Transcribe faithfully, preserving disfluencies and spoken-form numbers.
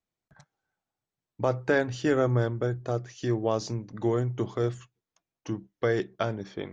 But then he remembered that he wasn't going to have to pay anything.